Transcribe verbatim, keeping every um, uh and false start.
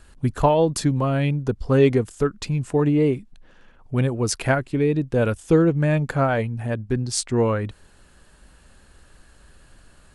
We called to mind the plague of thirteen forty-eight, when it was calculated that a third of mankind had been destroyed.